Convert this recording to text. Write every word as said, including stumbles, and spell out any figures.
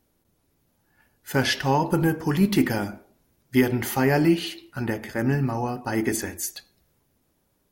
Verstorbene Politiker werden feierlich an der Kremlmauer beigesetzt.